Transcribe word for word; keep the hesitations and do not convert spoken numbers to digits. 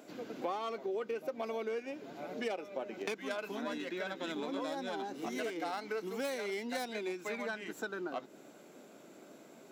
వాళ్ళకు ఓటు వేస్తే మన వాళ్ళు ఏది బీఆర్ఎస్ పార్టీకి. కాంగ్రెస్ ఏం చేయాలి